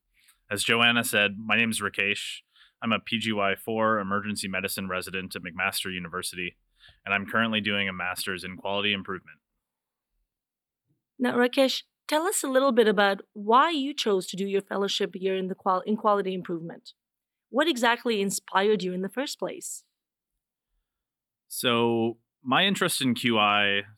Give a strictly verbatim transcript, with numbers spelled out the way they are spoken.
As Joanna said, my name is Rakesh. I'm a P G Y four emergency medicine resident at McMaster University, and I'm currently doing a master's in quality improvement. Now, Rakesh, tell us a little bit about why you chose to do your fellowship here in the qual- in quality improvement. What exactly inspired you in the first place? So my interest in Q I